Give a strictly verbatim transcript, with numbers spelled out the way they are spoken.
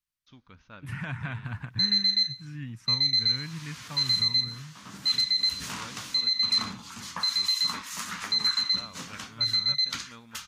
açúcar, sabe? Sim, só um grande Nescauzão, né? Igual a gente falou assim, doce, leite de coco e tal, pra mim vale muito a pena comer alguma